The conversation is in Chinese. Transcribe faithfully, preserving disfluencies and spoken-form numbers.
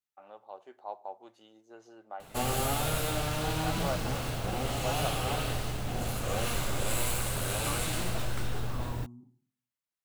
反而跑去跑跑步机，这是蛮。